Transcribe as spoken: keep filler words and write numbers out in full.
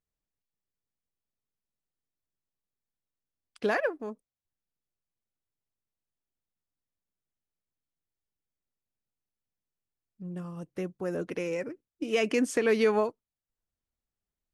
Claro, po. No te puedo creer. ¿Y a quién se lo llevó?